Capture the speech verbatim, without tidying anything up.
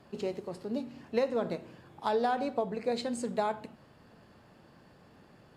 చేతికి వస్తుంది. లేదు అంటే అల్లాడి పబ్లికేషన్స్ డాట్